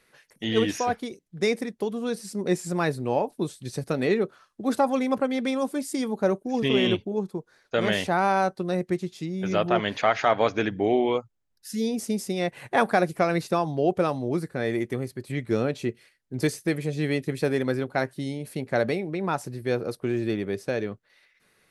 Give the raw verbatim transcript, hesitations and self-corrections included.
Eu vou te Isso. falar que, dentre todos esses, esses mais novos de sertanejo, o Gustavo Lima, pra mim, é bem inofensivo, cara. Eu curto ele, eu Sim, curto. Não é também. chato, não é repetitivo. Exatamente. Eu acho a voz dele boa. Sim, sim, sim. É, é um cara que claramente tem um amor pela música, né? Ele, ele tem um respeito gigante. Não sei se você teve chance de ver a entrevista dele, mas ele é um cara que, enfim, cara, é bem, bem massa de ver as, as coisas dele, velho, sério.